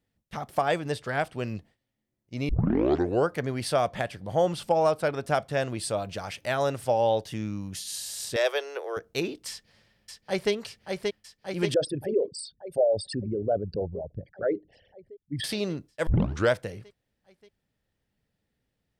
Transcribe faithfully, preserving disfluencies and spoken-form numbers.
top five in this draft when you need to work. I mean, we saw Patrick Mahomes fall outside of the top ten. We saw Josh Allen fall to seven or eight. I think, I think, I even think, Justin Fields falls to the eleventh overall pick, right? We've seen every draft day